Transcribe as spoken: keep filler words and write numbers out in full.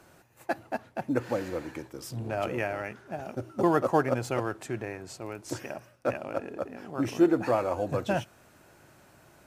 Nobody's going to get this. No, yeah, right. Uh, we're recording this over two days, so it's, yeah. yeah, yeah we should have brought a whole bunch of